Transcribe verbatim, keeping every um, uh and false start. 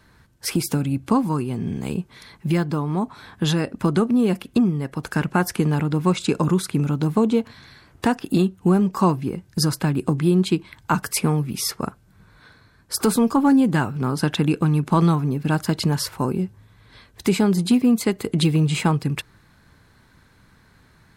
Z historii powojennej wiadomo, że podobnie jak inne podkarpackie narodowości o ruskim rodowodzie, tak i Łemkowie zostali objęci akcją Wisła. Stosunkowo niedawno zaczęli oni ponownie wracać na swoje. W tysiąc dziewięćset dziewięćdziesiątym